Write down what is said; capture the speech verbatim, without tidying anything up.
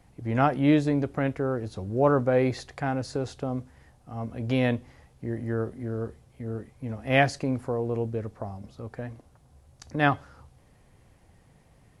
If you're not using the printer, it's a water-based kind of system. Um, again, you're, you're, you're, you're you know, asking for a little bit of problems, okay? Now,